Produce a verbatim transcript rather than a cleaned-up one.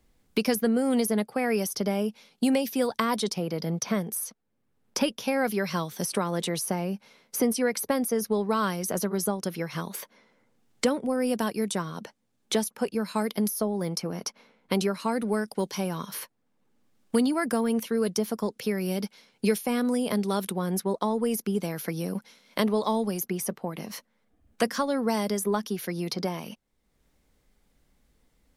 Because the moon is in Aquarius today, you may feel agitated and tense. Take care of your health, astrologers say, since your expenses will rise as a result of your health. Don't worry about your job. Just put your heart and soul into it, and your hard work will pay off. When you are going through a difficult period, your family and loved ones will always be there for you and will always be supportive. The color red is lucky for you today.